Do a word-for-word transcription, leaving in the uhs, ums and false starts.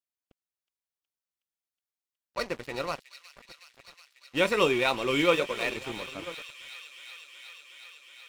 Cuénteme, señor Bar. Ya se lo diveamos, lo vivo yo con él, soy mortal.